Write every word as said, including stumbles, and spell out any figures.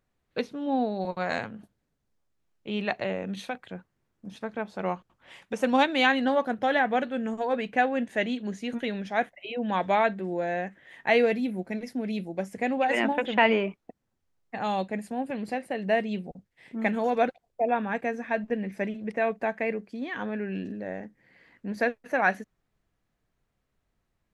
اسمه آه، ايه، لا آه، مش فاكرة. مش فاكرة بصراحة. بس المهم يعني ان هو كان طالع برضو ان هو بيكون فريق موسيقي ومش عارفة ايه ومع بعض و ايوه ريفو، كان اسمه ريفو، بس كانوا بقى يبقى انا اسمهم في متفرجش الم... عليه. اه كان اسمهم في المسلسل ده ريفو. مم. كان هو برضو طلع معاه كذا حد من الفريق بتاعه بتاع كايروكي، عملوا ال- المسلسل على اساس